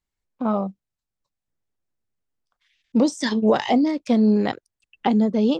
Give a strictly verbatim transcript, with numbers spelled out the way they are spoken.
اه. بص، هو انا كان انا ضايقني